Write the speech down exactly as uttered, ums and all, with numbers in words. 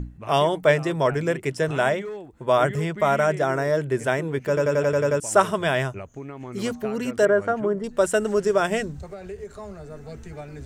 आउं पंहिंजे modular kitchen लाइ वाढे पारां ॼाणायल डिज़ाइन विकल्प साह में आहियां। इहे पूरी तरह सां मुंहिंजी पसंदि मूजिबि आहिनि।